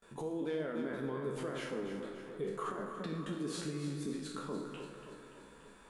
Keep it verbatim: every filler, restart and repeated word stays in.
Cold air met him on the threshold. It crept into the sleeves of his coat.